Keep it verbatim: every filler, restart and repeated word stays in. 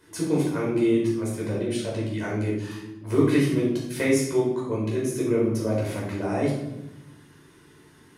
Zukunft angeht, was die Unternehmensstrategie angeht, wirklich mit Facebook und Instagram und so weiter vergleicht?